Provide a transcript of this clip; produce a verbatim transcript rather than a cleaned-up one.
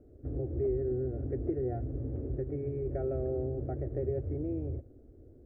mobil kecil ya. Jadi kalau pakai stereo sini